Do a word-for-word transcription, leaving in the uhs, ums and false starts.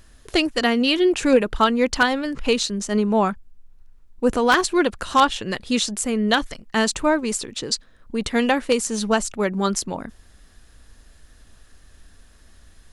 think that I need intrude upon your time and patience any more. With a last word of caution that he should say nothing as to our researches, we turned our faces westward once more.